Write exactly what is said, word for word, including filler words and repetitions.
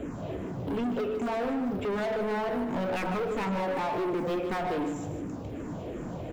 Lee explained Joanne and Abu Sahata in the database.